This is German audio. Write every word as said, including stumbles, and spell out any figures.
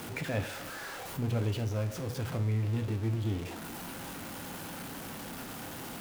Greff, mütterlicherseits aus der Familie de Villiers.